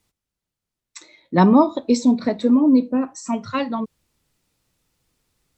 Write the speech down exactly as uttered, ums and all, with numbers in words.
La mort et son traitement n'est pas central dans